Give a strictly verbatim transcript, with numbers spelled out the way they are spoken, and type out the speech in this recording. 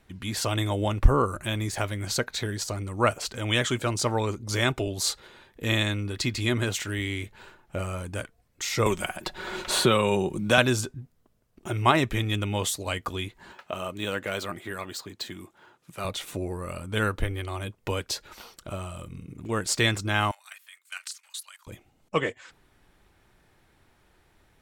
be signing a one per, and he's having the secretary sign the rest. And we actually found several examples in the T T M history uh, that show that. So that is, in my opinion, the most likely. Uh, the other guys aren't here, obviously, to vouch for uh, their opinion on it, but um, where it stands now, I think that's the most likely. Okay.